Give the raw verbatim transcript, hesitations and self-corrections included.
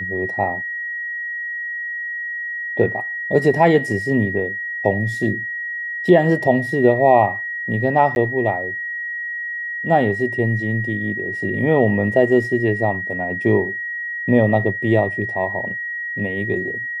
和他，对吧？而且他也只是你的同事，既然是同事的话，你跟他合不来，那也是天经地义的事，因为我们在这世界上本来就没有那个必要去讨好每一个人。